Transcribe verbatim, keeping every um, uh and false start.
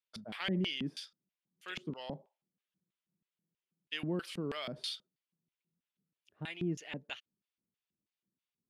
The high knees, first of all, it works for us. High knees at the